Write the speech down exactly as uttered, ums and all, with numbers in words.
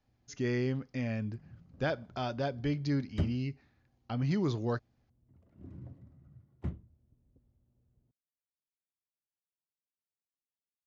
game, and that uh, that big dude Edie, I mean, he was working.